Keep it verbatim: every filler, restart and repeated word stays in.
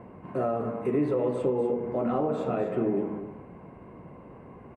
um, it is also on our side to